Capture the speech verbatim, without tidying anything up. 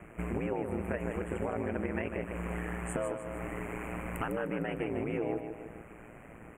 wheels and things, which is what I'm going to be making. So I'm going to be making wheels